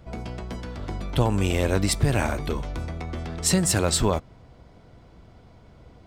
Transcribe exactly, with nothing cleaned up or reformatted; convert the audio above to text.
Tommy era disperato. Senza la sua